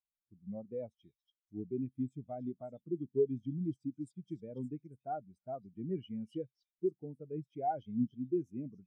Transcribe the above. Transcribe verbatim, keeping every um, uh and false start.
do Nordeste. O benefício vale para produtores de municípios que tiveram decretado estado de emergência por conta da estiagem entre dezembro